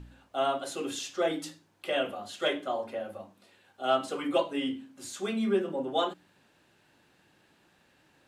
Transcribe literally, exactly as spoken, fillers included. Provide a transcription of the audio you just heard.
um, a sort of straight kherva, straight tal kherva. Um, so we've got the, the swingy rhythm on the one